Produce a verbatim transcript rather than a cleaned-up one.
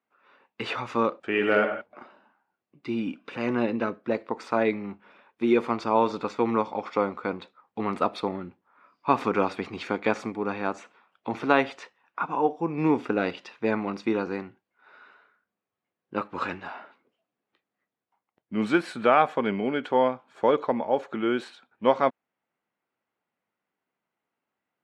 Ich hoffe, Fehler. Die Pläne in der Blackbox zeigen, wie ihr von zu Hause das Wurmloch auch steuern könnt, um uns abzuholen. Hoffe, du hast mich nicht vergessen, Bruderherz. Und vielleicht, aber auch nur vielleicht, werden wir uns wiedersehen. Logbuchende. Nun sitzt du da vor dem Monitor, vollkommen aufgelöst, noch am